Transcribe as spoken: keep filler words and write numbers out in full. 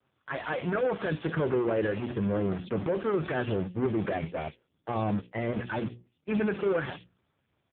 I, I no offense to Kobe White or Ethan Williams, but both of those guys are really banged up. Um, and I even if they were